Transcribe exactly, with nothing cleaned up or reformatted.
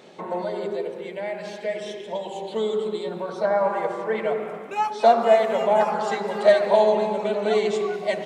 I believe that if the United States holds true to the universality of freedom, someday democracy will take hold in the Middle East and